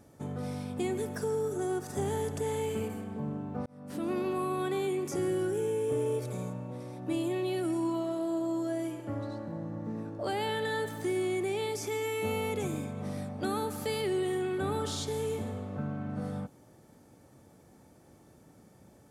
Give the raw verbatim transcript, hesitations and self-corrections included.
In the cool of the day, from morning to evening, me and you always, where nothing is hidden, no fear and no shame.